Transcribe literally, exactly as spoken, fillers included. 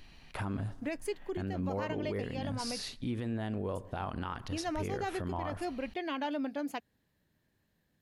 Brexit குறித்த விவகாரங்களை கையாளும் அமைச்சர் இந்த மசோதாவிற்கு பிறகு பிரிட்டன் நாடாளுமன்றம்